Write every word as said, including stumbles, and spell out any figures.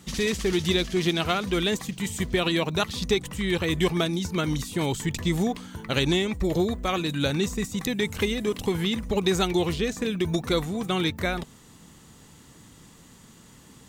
C'est le directeur général de l'Institut supérieur d'architecture et d'urbanisme à mission au Sud Kivu. René Mpourou parle de la nécessité de créer d'autres villes pour désengorger celle de Bukavu dans les cadres